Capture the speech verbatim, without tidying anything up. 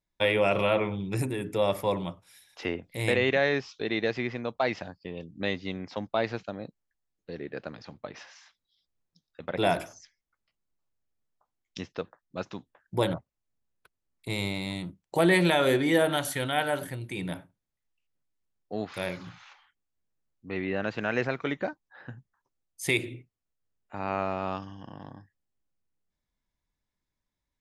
iba raro de, de todas formas. Sí. Eh, Pereira es, Pereira sigue siendo paisa, que el Medellín son paisas también. Pereira también son paisas. Eh, Para que claro. sepas. Listo, vas tú. Bueno, eh, ¿cuál es la bebida nacional argentina? Uf, Eh, ¿bebida nacional es alcohólica? Sí, Ah,